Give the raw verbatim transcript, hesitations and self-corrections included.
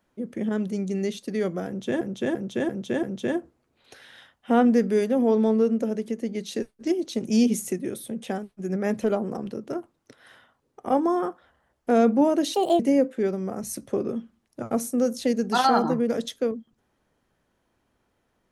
Yapıyor. Hem dinginleştiriyor bence. Bence, bence, bence, bence. Hem de böyle hormonlarını da harekete geçirdiği için iyi hissediyorsun kendini mental anlamda da. Ama e, bu ara şey evde yapıyorum ben sporu. Aslında şeyde dışarıda Aa, böyle açık hava.